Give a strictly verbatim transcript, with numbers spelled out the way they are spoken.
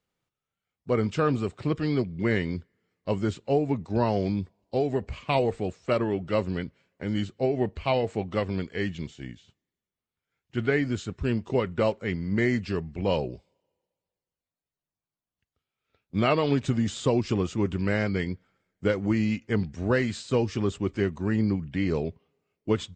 But in terms of clipping the wing of this overgrown, overpowerful federal government and these overpowerful government agencies, today the Supreme Court dealt a major blow, not only to these socialists who are demanding that we embrace socialists with their Green New Deal, which